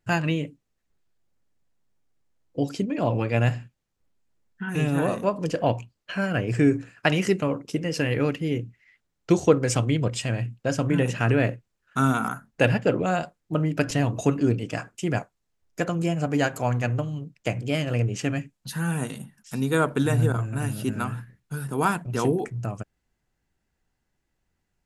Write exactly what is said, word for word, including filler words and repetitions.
ภาคนี้โอ้คิดไม่ออกเหมือนกันนะใช่เออใช่ว่าว่ามันจะออกท่าไหนคืออันนี้คือเราคิดในซีนาริโอที่ทุกคนเป็นซอมบี้หมดใช่ไหมและซอมบี้ใช่เดินช้าด้วยอ่าแต่ถ้าเกิดว่ามันมีปัจจัยของคนอื่นอีกอะที่แบบก็ต้องแย่งทรัพยากรกันต้องแข่งแย่งอะไรกันอีกใช่ไหมใช่อันนี้ก็เป็นเรื่อ่าองที่แบบน่าอ่าอ่าคิดเนาะเออแต่ว่าลองคิเดี๋ยวดกันต่อไป